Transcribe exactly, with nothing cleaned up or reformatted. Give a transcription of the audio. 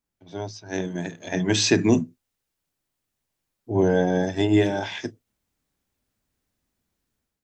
بس هي هي مش سيدني، وهي حتة